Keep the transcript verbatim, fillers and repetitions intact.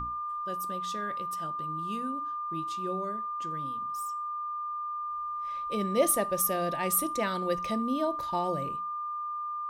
Let's make sure it's helping you reach your dreams. In this episode, I sit down with Camille Cawley.